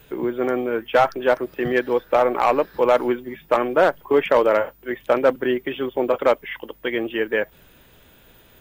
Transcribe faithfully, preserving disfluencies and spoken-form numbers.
O'zining jahon-jahon semiya do'stlarini olib, ular O'zbekistonda ko'ch ag'daradi. O'zbekistonda bir ikki yil sonda turadi, uch quduq degan yerda.